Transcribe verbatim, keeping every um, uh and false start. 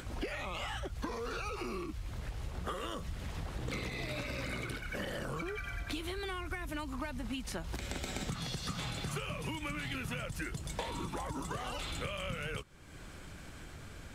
Give him an autograph and I'll go grab the pizza. So, who am I making this out to? All right.